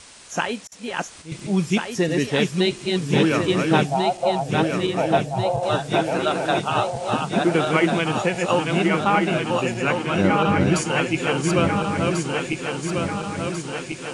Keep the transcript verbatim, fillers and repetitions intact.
seit die ersten mit U siebzehn beschäftigt, in Technik, in Plastik, Du, das war ich meine Tests auch in der Party. Wir müssen eigentlich darüber,